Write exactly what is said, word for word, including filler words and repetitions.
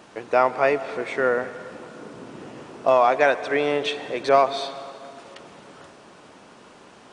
There's downpipe for sure. Oh, I got a three inch exhaust.